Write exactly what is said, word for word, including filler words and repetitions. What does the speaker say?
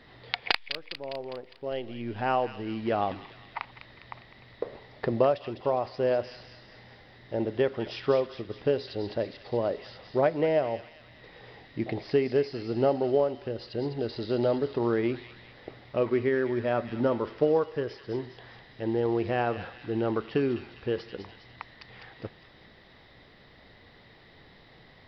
First of all, I want to explain to you how the um, combustion process and the different strokes of the piston takes place. Right now, you can see this is the number one piston, this is the number three. Over here we have the number four piston, and then we have the number two piston.